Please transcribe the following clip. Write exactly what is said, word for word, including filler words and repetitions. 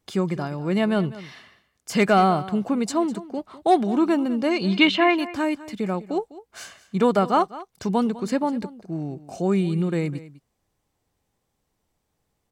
기억이 나요. 왜냐면 제가 돈콜미 처음 듣고 어 모르겠는데 이게 샤이니 타이틀이라고? 이러다가 두 번 듣고 세 번 듣고 거의 이 노래에 미...